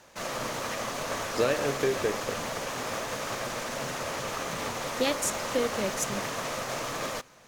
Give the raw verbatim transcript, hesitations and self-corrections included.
Sei ein Filzwechsel. Jetzt Filzwechsel.